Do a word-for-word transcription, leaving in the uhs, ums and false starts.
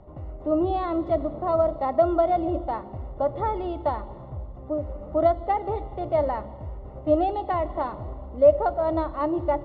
तुम्ही आमच्या दुःखावर कादंबऱ्या लिहिता, कथा लिहिता, पु पुरस्कार भेटते त्याला, सिनेमे काढता. लेखक अन आम्ही